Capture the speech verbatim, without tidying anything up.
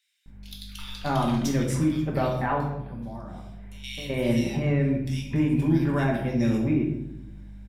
um, you know, tweets about Alvin Kamara and him being moved around in the league.